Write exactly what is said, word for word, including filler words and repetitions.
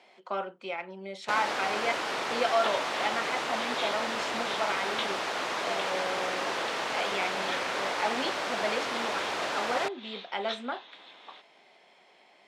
قرض، يعني مش هاعرف عليها، هي آراء، أنا حاسة إن أنت لو مش مُجبر عليه آآ يعني أوي، فبلاش منّه أحسن، أولًا بيبقى لازمك